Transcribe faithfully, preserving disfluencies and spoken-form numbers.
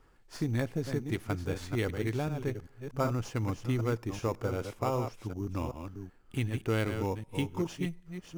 συνέθεσε τη φαντασία Μπριλάντε πάνω σε μοτίβα της όπερας Φάουστ του Γκουνό. Είναι το έργο είκοσι